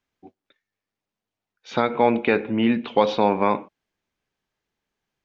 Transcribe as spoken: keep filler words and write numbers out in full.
cinquante-quatre mille trois cent vingt.